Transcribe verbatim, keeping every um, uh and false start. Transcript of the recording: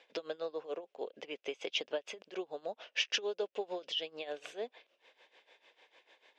до минулого року, дві тисячі двадцять другому, щодо поводження з